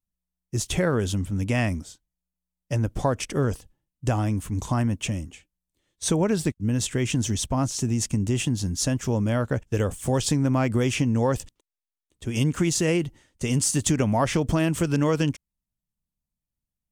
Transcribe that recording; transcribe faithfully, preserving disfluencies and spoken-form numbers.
is terrorism from the gangs and the parched earth dying from climate change. So what is the administration's response to these conditions in Central America that are forcing the migration north? To increase aid? To institute a Marshall Plan for the northern?